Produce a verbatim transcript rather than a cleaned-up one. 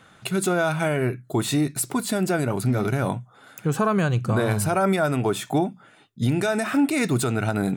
켜져야 할 곳이 스포츠 현장이라고 생각을 해요. 사람이 하니까. 네, 사람이 하는 것이고 인간의 한계에 도전을 하는